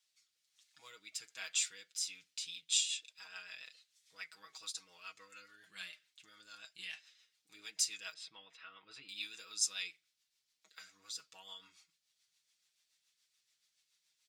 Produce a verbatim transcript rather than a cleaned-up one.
what we took that trip to teach at, like, we're close to Moab or whatever. Right. Do you remember that? Yeah. We went to that small town. Was it you that was like, uh, was it Balm?